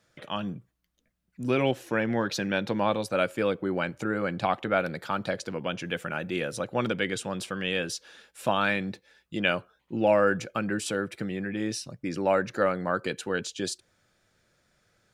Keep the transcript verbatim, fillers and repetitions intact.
on little frameworks and mental models that I feel like we went through and talked about in the context of a bunch of different ideas. Like one of the biggest ones for me is find, you know, large underserved communities, like these large growing markets where it's just